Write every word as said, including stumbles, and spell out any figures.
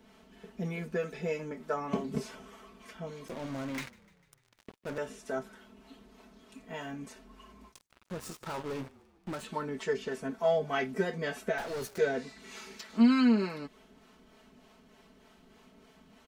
and you've been paying McDonald's tons of money for this stuff, and this is probably much more nutritious, and oh my goodness, that was good. Mmm.